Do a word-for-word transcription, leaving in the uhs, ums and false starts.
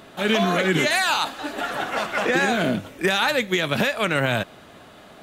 I didn't oh, write it. Yeah. yeah. Yeah. Yeah, I think we have a hit on our hands.